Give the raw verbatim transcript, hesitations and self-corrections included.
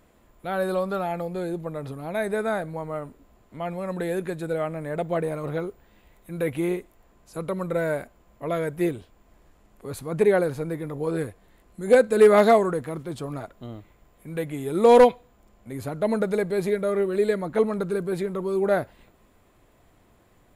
நான் இதில் வந்து நான் வந்து இது பண்ணுறேன்னு சொன்னேன். ஆனால் இதே தான் மாண்புமிகு நம்முடைய எதிர்க்கட்சி தலைவர் அண்ணன் எடப்பாடியார் அவர்கள் இன்றைக்கு சட்டமன்ற வளாகத்தில் பத்திரிகையாளர் சந்திக்கின்ற போது மிக தெளிவாக அவருடைய கருத்தை சொன்னார். இன்றைக்கு எல்லோரும் இன்றைக்கி சட்டமன்றத்தில் பேசுகின்றவர்கள் வெளியிலே மக்கள் மன்றத்தில் பேசுகின்ற போது கூட